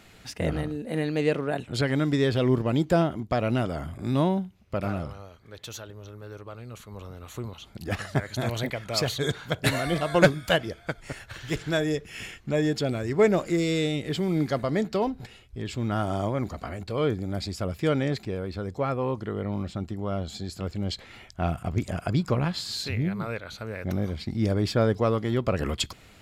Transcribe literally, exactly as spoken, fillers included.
Es que no. en, el, en el medio rural. O sea que no envidiáis al urbanita para nada, ¿no? Para, para nada. nada. De hecho, salimos del medio urbano y nos fuimos donde nos fuimos. Ya. O sea que estamos encantados. O sea, de manera voluntaria. Que nadie, nadie echa a nadie. Bueno, eh, es un campamento, es una, bueno, un campamento, es de unas instalaciones que habéis adecuado, creo que eran unas antiguas instalaciones avícolas. Sí, ¿sí? ganaderas, había de todo. Ganaderas, y habéis adecuado aquello para que los chicos